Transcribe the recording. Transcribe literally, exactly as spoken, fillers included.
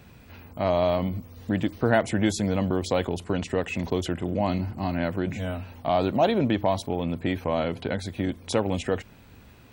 Um, redu perhaps reducing the number of cycles per instruction closer to one on average. Yeah. Uh, it might even be possible in the P five to execute several instructions